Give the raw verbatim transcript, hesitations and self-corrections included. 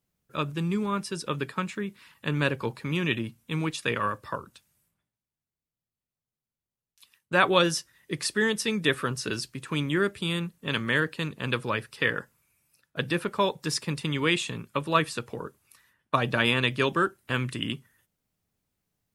of the nuances of the country and medical community in which they are a part. That was experiencing differences between European and American end-of-life care, a difficult discontinuation of life support, by Diana Gilbert, M D,